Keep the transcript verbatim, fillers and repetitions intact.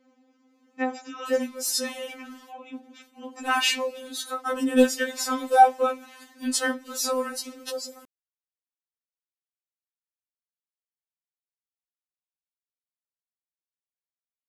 in terms of solar